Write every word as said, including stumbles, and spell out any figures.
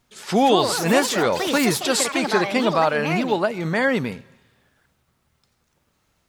Fools, Fools in Israel, please, please just speak to the king about it, and he will let you marry me.